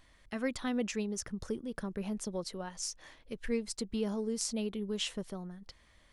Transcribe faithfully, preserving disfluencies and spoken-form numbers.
Every time a dream is completely comprehensible to us, it proves to be a hallucinated wish fulfillment.